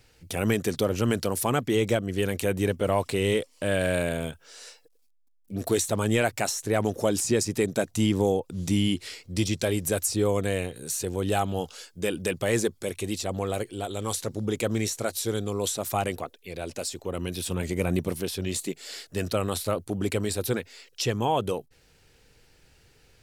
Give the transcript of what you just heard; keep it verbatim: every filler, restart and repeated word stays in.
chiaramente il tuo ragionamento non fa una piega, mi viene anche da dire però che eh, in questa maniera castriamo qualsiasi tentativo di digitalizzazione, se vogliamo, del, del paese, perché diciamo la, la, la nostra pubblica amministrazione non lo sa fare, in quanto in realtà sicuramente ci sono anche grandi professionisti dentro la nostra pubblica amministrazione. C'è modo